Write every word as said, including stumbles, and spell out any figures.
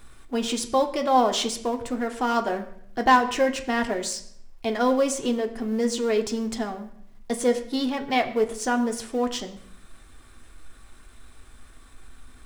When she spoke at all, she spoke to her father about church matters, and always in a commiserating tone, as if he had met with some misfortune.